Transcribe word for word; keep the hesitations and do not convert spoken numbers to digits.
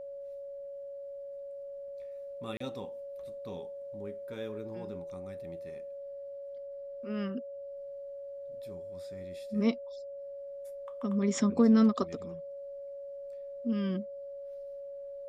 まあありがとう。ちょっともう一回俺の方でも考えてみて、うん。情報整理してね。あんまり参考にならなかったかな。うん。